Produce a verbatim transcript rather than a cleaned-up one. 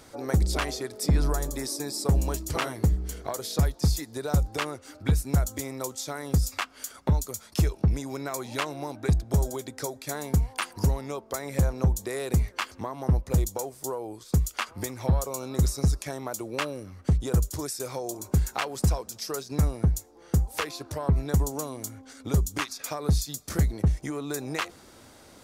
Make a change, shed the tears right in this and so much pain. All the shite, the shit that I've done, blessed not being no chains. Uncle killed me when I was young, mom blessed the boy with the cocaine. Growing up, I ain't have no daddy, my mama played both roles. Been hard on a nigga since I came out the womb, yeah, the pussy hole. I was taught to trust none, face your problem, never run. Little bitch holler she pregnant, you a little net.